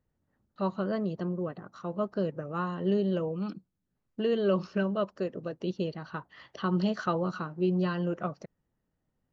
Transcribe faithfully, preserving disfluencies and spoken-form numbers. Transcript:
พอเขาจะหนีตำรวจอ่ะเขาก็เกิดแบบว่าลื่นล้มลื่นล้มแล้วแบบเกิดอุบัติเหตุอะค่ะทำให้เขาอะค่ะวิญญาณหลุดออกจาก